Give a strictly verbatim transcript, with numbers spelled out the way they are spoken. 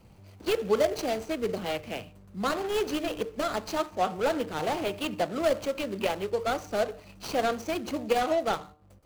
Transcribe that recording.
ये बुलंदशहर से विधायक है। माननीय जी ने इतना अच्छा फॉर्मूला निकाला है कि डब्ल्यू एच ओ के वैज्ञानिकों का सर शर्म से झुक गया होगा।